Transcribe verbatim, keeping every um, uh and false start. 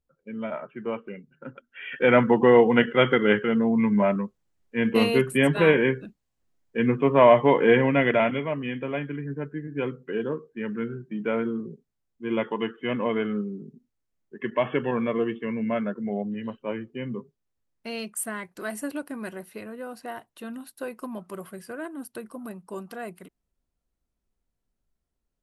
en la situación. Era un poco un extraterrestre, no un humano. Entonces siempre es, Exacto. en nuestro trabajo es una gran herramienta la inteligencia artificial, pero siempre necesita del- de la corrección o del, de que pase por una revisión humana, como vos misma estabas diciendo. Exacto, a eso es lo que me refiero yo. O sea, yo no estoy como profesora, no estoy como en contra de que